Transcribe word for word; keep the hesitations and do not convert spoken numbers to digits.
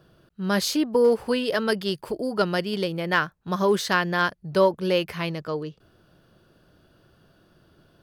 ꯃꯁꯤꯕꯨ ꯍꯨꯏ ꯑꯃꯒꯤ ꯈꯨꯎꯒ ꯃꯔꯤ ꯂꯩꯅꯅ ꯃꯍꯧꯁꯥꯅ ꯗꯣꯒꯂꯦꯒ ꯍꯥꯏꯅ ꯀꯧꯏ꯫